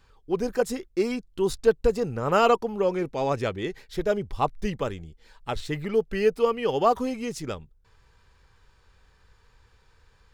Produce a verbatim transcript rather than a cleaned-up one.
ওদের কাছে এই টোস্টারটা যে নানারকম রঙের পাওয়া যাবে সেটা আমি ভাবতেই পারিনি, আর সেগুলো পেয়ে তো আমি অবাক হয়ে গিয়েছিলাম!